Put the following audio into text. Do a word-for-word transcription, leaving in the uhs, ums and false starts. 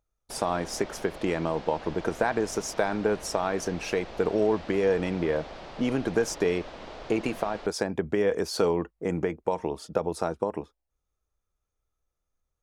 size six hundred fifty milliliter bottle, because that is the standard size and shape that all beer in India, even to this day, eighty-five percent of beer is sold in big bottles, double-sized bottles.